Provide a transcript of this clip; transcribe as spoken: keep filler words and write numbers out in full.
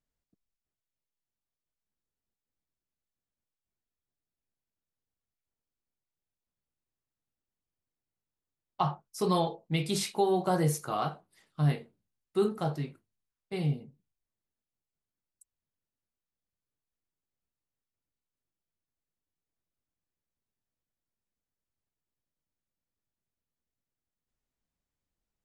あ、その、メキシコがですか？はい。文化というか、ええ、